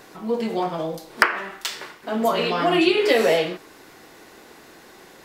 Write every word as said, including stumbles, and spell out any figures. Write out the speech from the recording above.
We'll do one hole. Okay. And what are, you, what are you doing?